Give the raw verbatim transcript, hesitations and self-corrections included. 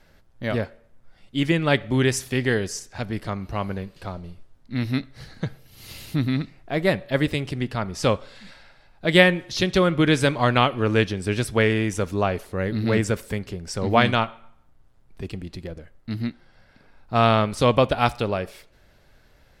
Yeah. yeah. Even like Buddhist figures have become prominent kami. Mm-hmm. Again, everything can be kami. So again, Shinto and Buddhism are not religions. They're just ways of life, right? Mm-hmm. Ways of thinking. So mm-hmm. why not? They can be together. Mm-hmm. Um, so about the afterlife.